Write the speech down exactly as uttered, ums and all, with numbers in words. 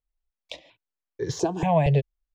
Somehow I ended